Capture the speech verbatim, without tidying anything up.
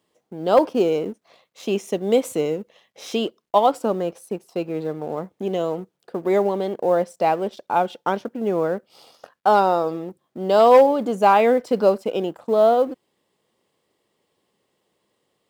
no kids, she's submissive, she also makes six figures or more, you know, career woman or established entrepreneur, um, no desire to go to any club.